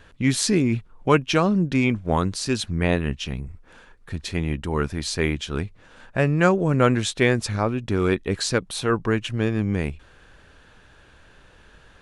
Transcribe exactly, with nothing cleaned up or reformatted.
You see, what John Dean wants is managing, continued Dorothy sagely, and no one understands how to do it except Sir Bridgman and me.